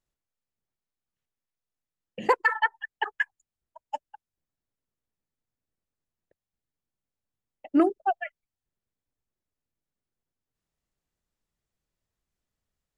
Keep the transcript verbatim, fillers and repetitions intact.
Nunca.